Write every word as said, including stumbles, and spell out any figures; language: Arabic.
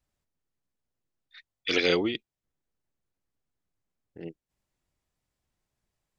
الغاوي. مم.